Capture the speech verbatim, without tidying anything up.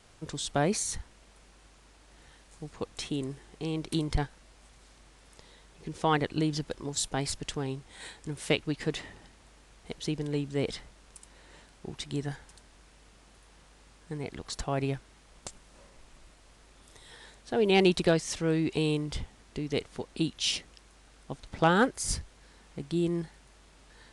little space. We'll put ten and enter. You can find it leaves a bit more space between. And in fact, we could perhaps even leave that all together. And that looks tidier. So we now need to go through and do that for each of the plants. Again,